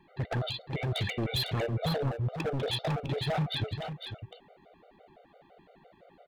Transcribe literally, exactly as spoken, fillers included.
and the interviews friends and understand his answers.